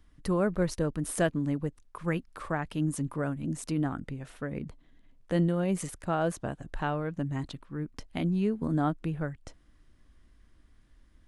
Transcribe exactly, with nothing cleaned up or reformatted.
Door burst open suddenly with great crackings and groanings. Do not be afraid. The noise is caused by the power of the magic root, and you will not be hurt.